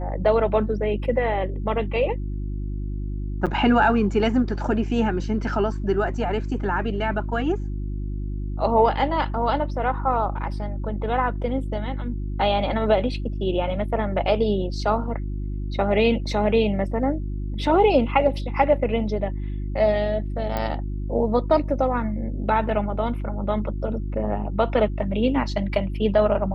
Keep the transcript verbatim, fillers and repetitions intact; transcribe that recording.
دورة برضو زي كده المرة الجاية. طب حلو قوي، انت لازم تدخلي فيها. مش انت خلاص دلوقتي عرفتي تلعبي اللعبة كويس؟ هو انا هو انا بصراحة عشان كنت بلعب تنس زمان، أم- يعني انا ما بقاليش كتير، يعني مثلا بقالي شهر، شهرين شهرين مثلا، شهرين حاجة في حاجة في الرينج ده. آه ف وبطلت طبعا بعد رمضان، في رمضان بطلت، آه، بطل التمرين عشان كان في دورة